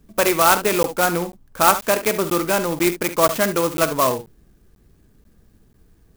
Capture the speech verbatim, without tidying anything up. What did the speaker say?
ਪਰਿਵਾਰ ਦੇ ਲੋਕਾਂ ਨੂੰ, ਖਾਸ ਕਰਕੇ ਬਜ਼ੁਰਗਾਂ ਨੂੰ ਵੀ ਪ੍ਰੀਕਾਸ਼ਨ ਡੋਜ਼ ਲਗਵਾਓ।